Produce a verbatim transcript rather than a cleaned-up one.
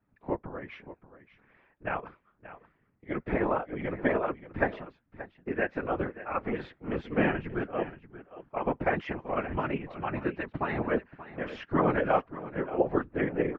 corporation. Corporation. Now, now you're going to pay a lot. You're going to pay a lot of pensions. Pensions. That's another obvious mismanagement of, of a pension fund. Money. It's money that they're playing with. They're screwing it up. They're over. They're, they're